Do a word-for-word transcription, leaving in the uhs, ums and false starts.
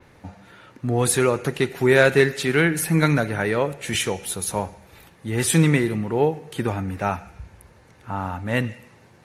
무엇을 어떻게 구해야 될지를 생각나게 하여 주시옵소서. 예수님의 이름으로 기도합니다. 아멘.